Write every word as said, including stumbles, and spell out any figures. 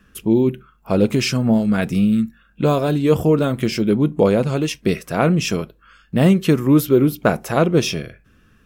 بود. حالا که شما اومدین لااقل یه خوردم که شده بود باید حالش بهتر میشد، نه اینکه روز به روز بدتر بشه.